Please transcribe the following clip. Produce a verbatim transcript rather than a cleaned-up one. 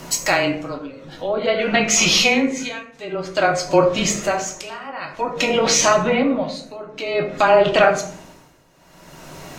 cae el problema. Hoy hay una exigencia de los transportistas clara, porque lo sabemos, porque para el transporte